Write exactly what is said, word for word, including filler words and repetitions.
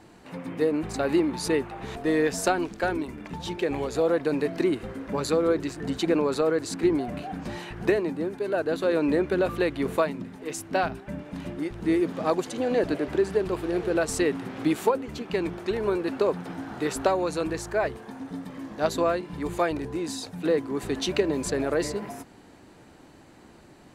Then Sadim said, the sun coming, the chicken was already on the tree, was already, the chicken was already screaming. Then in the Impala, that's why on the Impala flag you find a star. The, Agostinho Neto, the president of the Impala, said, before the chicken climbed on the top, the star was on the sky. That's why you find this flag with a chicken and Saint Racing.